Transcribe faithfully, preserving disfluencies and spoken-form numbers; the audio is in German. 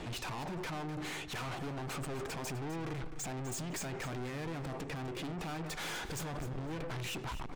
nicht haben kann. Ja, jemand verfolgt quasi nur seine Musik, seine Karriere und hatte keine Kindheit. Das war bei mir eigentlich überhaupt